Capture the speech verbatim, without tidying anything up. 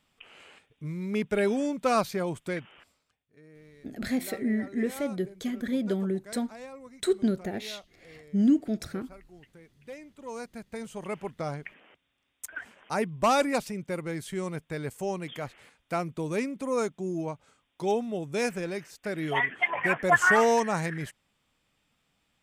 Mi pregunta hacia usted. Bref, le fait de cadrer dans le temps toutes nos tâches nous contraint. Dentro de este extenso reportaje hay varias intervenciones telefónicas, tanto dentro de Cuba como desde el exterior, de personas, emisoras.